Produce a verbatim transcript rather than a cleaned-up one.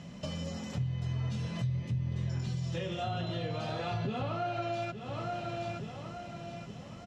Se la llevará.